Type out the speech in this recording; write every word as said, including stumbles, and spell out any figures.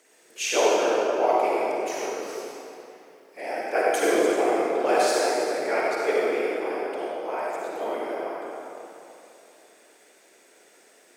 children walking in the truth. And that too is one of the blessed things that God has given me in my adult life, is knowing that